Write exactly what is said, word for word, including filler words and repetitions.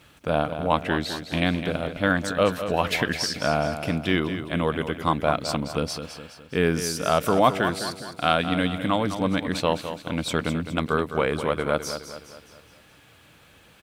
that watchers and uh, parents of watchers uh, can do in order to combat some of this is, uh, for watchers, uh, you know, you can always limit yourself in a certain number of ways, whether that's